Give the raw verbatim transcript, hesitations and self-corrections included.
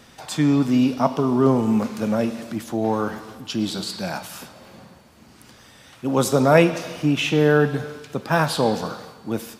to the upper room the night before Jesus' death. It was the night he shared the Passover with